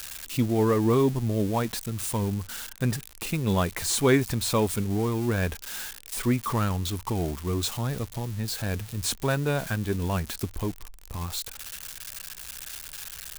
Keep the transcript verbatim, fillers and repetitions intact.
He wore a robe more white than foam, and, king-like, swathed himself in royal red. Three crowns of gold rose high upon his head. In splendour and in light the Pope passed.